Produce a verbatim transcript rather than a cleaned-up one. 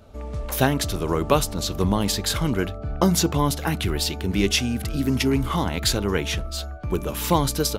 Thanks to the robustness of the M I six hundred, unsurpassed accuracy can be achieved even during high accelerations, with the fastest